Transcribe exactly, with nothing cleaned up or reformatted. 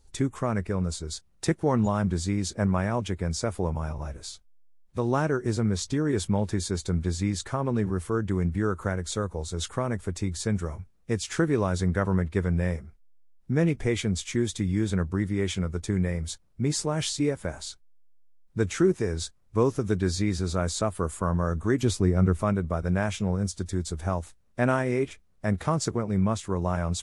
two chronic illnesses, tick-borne Lyme disease and myalgic encephalomyelitis. The latter is a mysterious multisystem disease commonly referred to in bureaucratic circles as chronic fatigue syndrome, its trivializing government-given name. Many patients choose to use an abbreviation of the two names, M E slash C F S. The truth is, both of the diseases I suffer from are egregiously underfunded by the National Institutes of Health, N I H, and consequently must rely on